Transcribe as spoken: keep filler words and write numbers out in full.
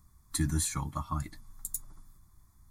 to the shoulder height.